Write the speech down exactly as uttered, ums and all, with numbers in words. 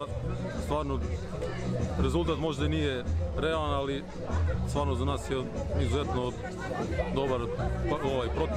Stvarno, rezultat možda nije realan, ali stvarno za nas je izuzetno dobar ovaj protiv.